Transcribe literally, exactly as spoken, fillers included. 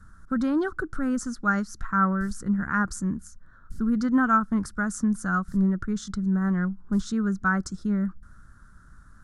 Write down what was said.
For Daniel could praise his wife's powers in her absence, though he did not often express himself in an appreciative manner when she was by to hear.